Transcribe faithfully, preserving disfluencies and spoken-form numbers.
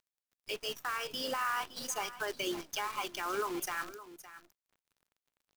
你哋快啲啦！姨仔佢哋而家喺九龍站。